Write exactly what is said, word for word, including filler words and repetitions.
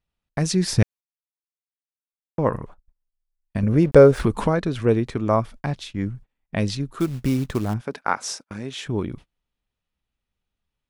As you said, quarrel, and we both were quite as ready to laugh at you as you could be to laugh at us, I assure you.